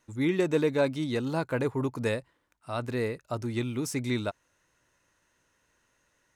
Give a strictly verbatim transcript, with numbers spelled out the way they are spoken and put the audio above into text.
ವೀಳ್ಯದೆಲೆಗಾಗಿ ಎಲ್ಲಾ ಕಡೆ ಹುಡುಕ್ದೆ, ಆದ್ರೆ ಅದು ಎಲ್ಲೂ ಸಿಗ್ಲಿಲ್ಲ.